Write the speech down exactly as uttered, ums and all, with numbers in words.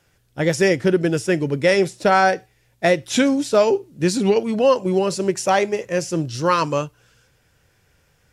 Like I said, it could have been a single, but game's tied at two. So this is what we want. We want some excitement and some drama.